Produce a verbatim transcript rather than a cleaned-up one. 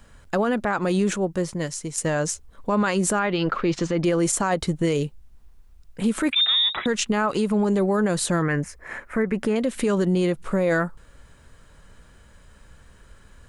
I went about my usual business, he says, while my anxiety increased as I daily sighed to thee. He frequented church now even when there were no sermons, for he began to feel the need of prayer.